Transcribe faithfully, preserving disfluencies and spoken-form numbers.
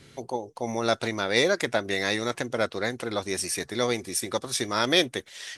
o co- como la primavera, que también hay unas temperaturas entre los diecisiete y los veinticinco aproximadamente.